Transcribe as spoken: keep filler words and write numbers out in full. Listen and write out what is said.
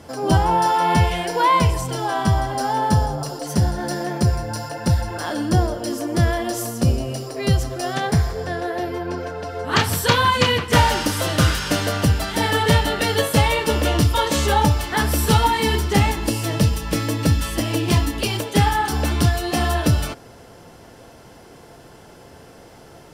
Why waste our time? My love is not a serious crime. I saw you dancing, and I'll never be the same again for sure. I saw you dancing, say I get down, my love.